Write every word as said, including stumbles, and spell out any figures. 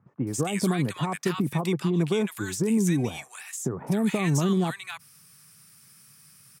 Steve is ranked among the top fifty public universities in the U S through hands-on learning opportunities.